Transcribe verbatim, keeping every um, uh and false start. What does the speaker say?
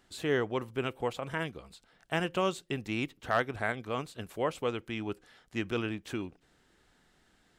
here would have been, of course, on handguns. And it does indeed target handguns in force, whether it be with the ability to